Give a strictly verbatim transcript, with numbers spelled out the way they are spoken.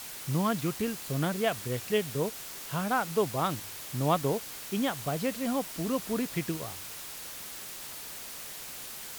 ᱱᱚᱶᱟ ᱡᱚᱴᱤᱞ ᱥᱳᱱᱟ ᱨᱮᱭᱟᱜ ᱵᱨᱮᱥᱞᱮᱴ ᱫᱚ ᱦᱟᱦᱟᱲᱟᱜ ᱫᱚ ᱵᱟᱝ, ᱱᱚᱶᱟ ᱫᱚ ᱤᱧᱟᱹᱜ ᱵᱟᱡᱮᱴ ᱨᱮᱦᱚᱸ ᱯᱩᱨᱟᱹ ᱯᱩᱨᱤ ᱯᱷᱤᱴᱚᱜᱼᱟ ᱾